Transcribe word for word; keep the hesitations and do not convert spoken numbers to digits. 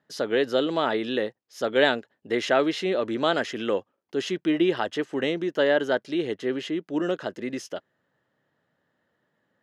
सगळे जल्म आयिल्ले, सगळ्यांक, देशाविशीं अभिमान आशिल्लो, तशी पिढी हाचे फुडेंयबी तयार जातली हेचेविशीं पूर्ण खात्री दिसता.